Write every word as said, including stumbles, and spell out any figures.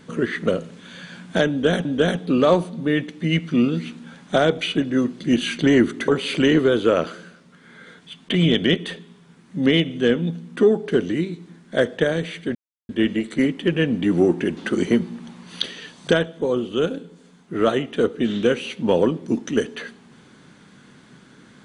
Krishna. And that, that love made people absolutely slave to, or slave as a thing in it, made them totally attached, dedicated and devoted to him. That was the write-up in that small booklet.